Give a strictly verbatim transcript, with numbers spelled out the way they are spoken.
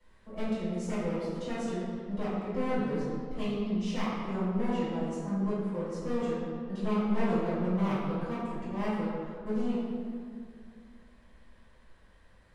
Entering the suburbs of Chester, Doctor Danvers, pained and shocked beyond measure by this unlooked-for exposure, and not knowing what remark or comfort to offer, would leave